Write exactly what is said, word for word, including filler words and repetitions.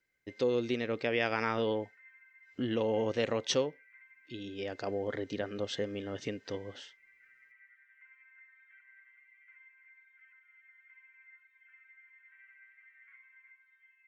todo el dinero que había ganado lo derrochó y acabó retirándose en mil novecientos.